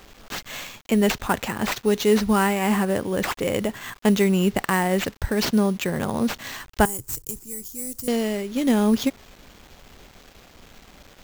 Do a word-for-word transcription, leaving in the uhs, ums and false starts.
in this podcast, which is why I have it listed underneath as personal journals. But if you're here to, you know, hear